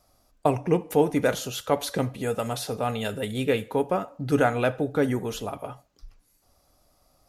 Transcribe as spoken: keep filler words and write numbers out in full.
El club fou diversos cops campió de Macedònia de lliga i copa durant l'època iugoslava.